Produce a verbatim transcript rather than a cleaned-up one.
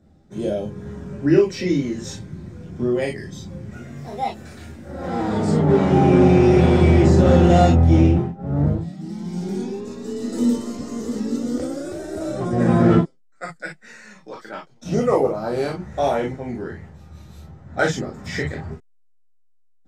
Yo, real cheese, brew Eggers. Oh, good. So lucky. Look it up. You know what I am? I'm hungry. I smell chicken.